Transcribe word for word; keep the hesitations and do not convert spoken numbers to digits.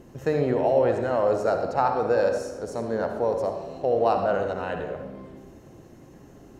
The thing you always know is that the top of this is something that floats a whole lot better than I do.